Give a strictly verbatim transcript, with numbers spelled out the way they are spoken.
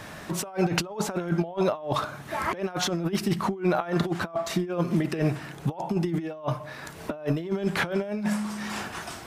Ich würde sagen, der Klaus hat heute Morgen auch, Ben hat schon einen richtig coolen Eindruck gehabt hier mit den Worten, die wir äh, nehmen können.